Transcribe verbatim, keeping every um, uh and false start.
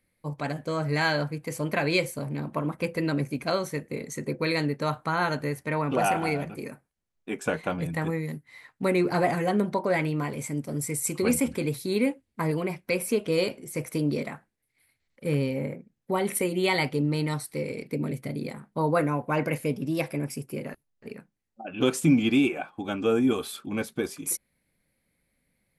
para todos lados, ¿viste? Son traviesos, ¿no? Por más que estén domesticados, se te, se te cuelgan de todas partes, pero bueno, puede ser muy Claro, divertido. Está exactamente. muy bien. Bueno, y a ver, hablando un poco de animales, entonces, si tuvieses que Cuéntame. elegir alguna especie que se extinguiera, eh, ¿cuál sería la que menos te, te molestaría? O bueno, ¿cuál preferirías que no existiera? Digo. Yo extinguiría, jugando a Dios, una especie.